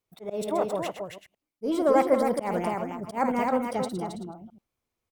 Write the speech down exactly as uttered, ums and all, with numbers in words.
Today's Torah portion. These are the records of the tabernacle, the tabernacle of the testimony.